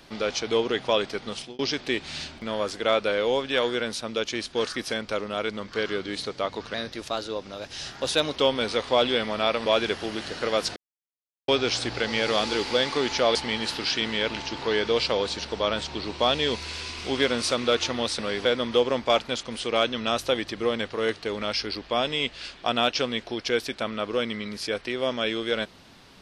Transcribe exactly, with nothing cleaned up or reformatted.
da će dobro i kvalitetno služiti. Nova zgrada je ovdje, a uvjeren sam da će i sportski centar u narednom periodu isto tako krenuti u fazu obnove. O svemu tome zahvaljujemo naravno Vladi Republike Hrvatske, podršci premijeru Andreju Plenkoviću, ali i ministru Šimi Erliću koji je došao u Osječko-baranjsku županiju. Uvjeren sam da ćemo se jednom dobrom partnerskom suradnjom nastaviti brojne projekte u našoj županiji, a načelniku čestitam na brojnim inicijativama i uvjeren